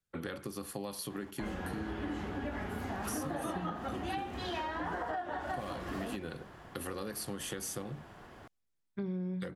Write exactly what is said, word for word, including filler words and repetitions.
abertas a falar sobre aquilo que, que são. Pá, imagina, a verdade é que são a exceção. Hum. É,